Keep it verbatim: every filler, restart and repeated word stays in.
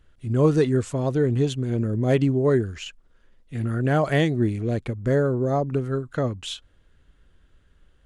You know that your father and his men are mighty warriors, and are now angry like a bear robbed of her cubs.